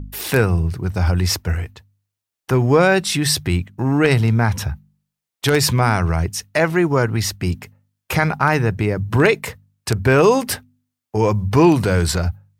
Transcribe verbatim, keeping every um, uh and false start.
filled with the Holy Spirit. The words you speak really matter. Joyce Meyer writes, every word we speak can either be a brick to build or a bulldozer